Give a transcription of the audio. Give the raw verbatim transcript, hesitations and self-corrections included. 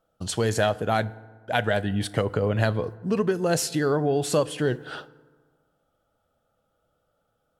sways out that I'd I'd rather use cocoa and have a little bit less steerable substrate.